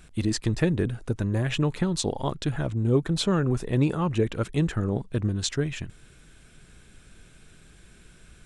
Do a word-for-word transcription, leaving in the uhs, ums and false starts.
It is contended that the National Council ought to have no concern with any object of internal administration.